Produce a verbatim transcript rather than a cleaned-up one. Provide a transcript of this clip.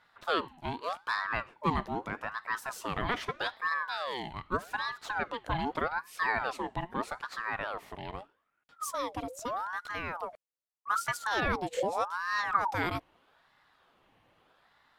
Quindi il pane della pubertà di questa sera lascia ben quindi offrirci una piccola introduzione sul percorso che ci vorrei offrire. Sì, grazie mille, ti aiuto. Questa sera ho deciso di ruotare